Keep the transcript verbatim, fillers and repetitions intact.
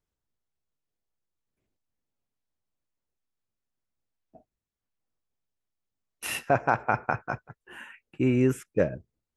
Que isso, cara?